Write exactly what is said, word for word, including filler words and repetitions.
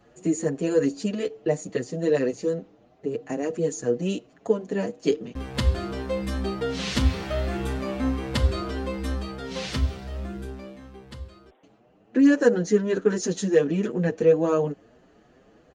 Desde Santiago de Chile, la situación de la agresión de Arabia Saudí contra Yemen. Riad anunció el miércoles ocho de abril una tregua a un